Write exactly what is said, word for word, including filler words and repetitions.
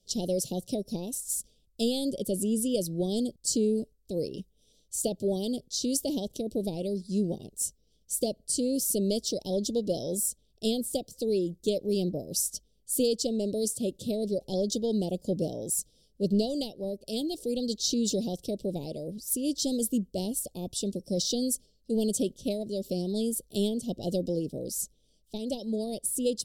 Chatter's healthcare costs, and it's as easy as one, two, three. Step one, choose the healthcare provider you want. Step two, submit your eligible bills. And step three, get reimbursed. C H M members take care of your eligible medical bills. With no network and the freedom to choose your healthcare provider, C H M is the best option for Christians who want to take care of their families and help other believers. Find out more at c h